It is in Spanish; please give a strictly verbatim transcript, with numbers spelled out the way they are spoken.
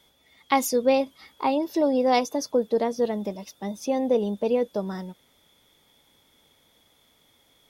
A su vez, ha influido a estas culturas durante la expansión del Imperio otomano.